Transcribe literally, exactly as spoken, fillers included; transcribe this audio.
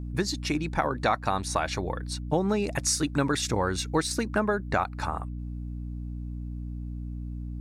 Visit j d power dot com slash awards. Only at Sleep Number stores or sleep number dot com.